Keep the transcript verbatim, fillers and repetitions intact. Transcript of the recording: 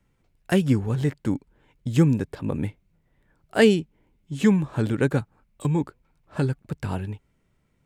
ꯑꯩꯒꯤ ꯋꯥꯂꯦꯠꯇꯨ ꯌꯨꯝꯗ ꯊꯃꯝꯃꯦ꯫ ꯑꯩ ꯌꯨꯝ ꯍꯜꯂꯨꯔꯒ ꯑꯃꯨꯛ ꯍꯜꯂꯛꯄ ꯇꯥꯔꯅꯤ꯫